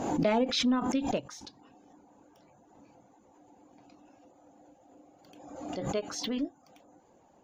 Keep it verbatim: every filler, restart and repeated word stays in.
Direction of the text. The text will